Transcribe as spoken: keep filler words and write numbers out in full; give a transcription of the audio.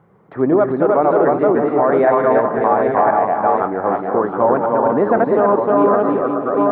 To a new episode of Unscripted Cardiac Health Podcast. I'm your host, Corey Cohen. On this episode, we are